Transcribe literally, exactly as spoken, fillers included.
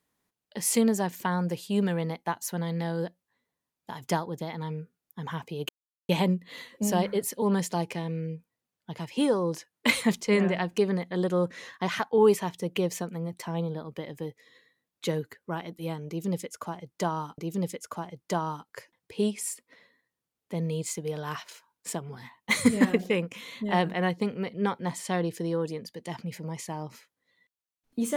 as soon as I've found the humour in it, that's when I know that, that I've dealt with it and I'm I'm happy again. Mm. So it's almost like um like I've healed. I've turned yeah. it. I've given it a little. I ha- always have to give something a tiny little bit of a joke right at the end, even if it's quite a dark, even if it's quite a dark piece. There needs to be a laugh somewhere. Yeah. I think, yeah. um, and I think not necessarily for the audience, but definitely for myself.